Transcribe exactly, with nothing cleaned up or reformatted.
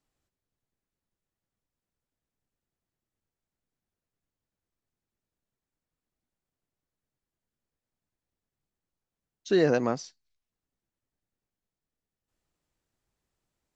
Sí, es de más.